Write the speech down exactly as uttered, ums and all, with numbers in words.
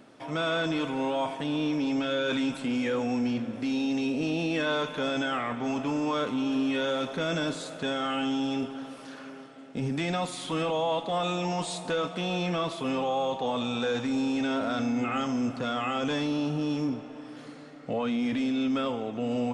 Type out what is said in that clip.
الرحمن الرحيم مالك يوم الدين إياك نعبد وإياك نستعين اهدنا الصراط المستقيم صراط الذين أنعمت عليهم غير المغضوب